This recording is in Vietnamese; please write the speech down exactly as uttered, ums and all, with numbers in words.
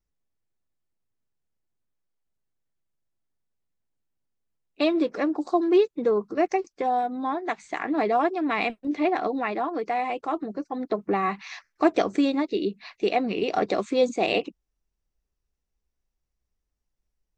Em thì em cũng không biết được các các ờ, món đặc sản ngoài đó, nhưng mà em thấy là ở ngoài đó người ta hay có một cái phong tục là có chợ phiên đó chị, thì em nghĩ ở chợ phiên sẽ